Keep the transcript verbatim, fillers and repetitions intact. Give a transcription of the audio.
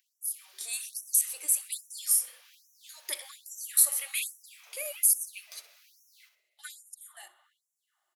Que você fica assim, meu Deus, não tem, não tem o sofrimento. Que isso, gente? Imagina.